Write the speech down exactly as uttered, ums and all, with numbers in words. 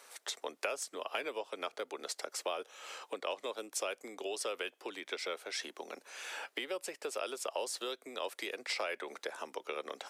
Und das nur eine Woche nach der Bundestagswahl und auch noch in Zeiten großer weltpolitischer Verschiebungen. Wie wird sich das alles auswirken auf die Entscheidung der Hamburgerinnen und